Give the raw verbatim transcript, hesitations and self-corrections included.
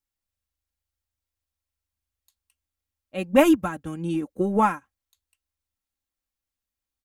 Ẹ̀gbẹ́ Ìbàdàn ni Èkó wà.